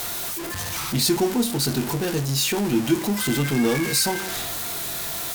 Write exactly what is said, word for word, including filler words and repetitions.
Il se compose pour cette première édition de deux courses autonomes sans